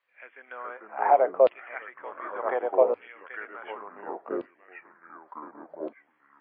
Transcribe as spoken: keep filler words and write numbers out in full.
حرکات تحریک آمیز و غیرقانونی